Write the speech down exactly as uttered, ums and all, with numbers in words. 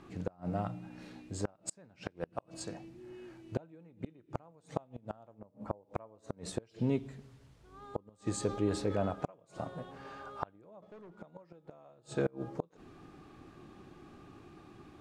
dana za sve naše gledalce. Da li oni bili pravoslavni, naravno kao pravoslavni sveštenik, odnosi se prije svega na pravoslavne, ali ova poruka može da se upotrebi